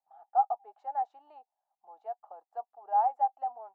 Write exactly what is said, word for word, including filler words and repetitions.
म्हाका अपेक्षा नाशिल्ली म्हजे खर्च पुराय जातले म्हूण.